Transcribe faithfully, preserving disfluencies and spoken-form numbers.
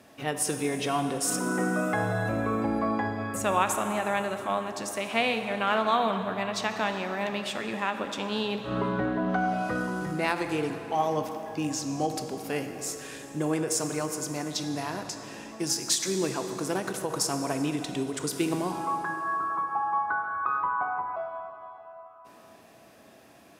He had severe jaundice. So us on the other end of the phone that just say, hey, you're not alone. We're gonna check on you. We're gonna make sure you have what you need. Navigating all of these multiple things, knowing that somebody else is managing that, is extremely helpful, because then I could focus on what I needed to do, which was being a mom.